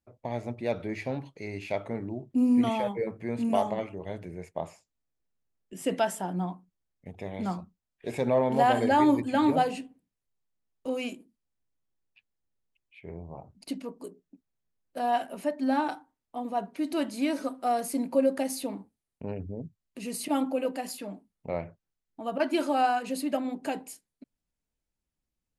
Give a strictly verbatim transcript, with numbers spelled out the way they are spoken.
Par exemple, il y a deux chambres et chacun loue une chambre et Non, un peu on se non, partage le reste des espaces. c'est pas ça, non, Intéressant. non. Et c'est normalement dans Là, les là, villes on, là, on va, étudiantes? ju- oui, Je vois. tu peux, euh, en fait, là, on va plutôt dire, euh, c'est une colocation. Mhm. Je suis en colocation. Ouais. On va pas dire, euh, je suis dans mon cut.